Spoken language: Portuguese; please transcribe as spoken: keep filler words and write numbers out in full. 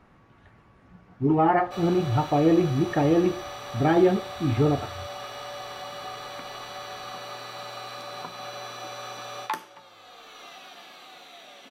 Luara, Anne, Rafaele, Micaele, Brian e Jonathan.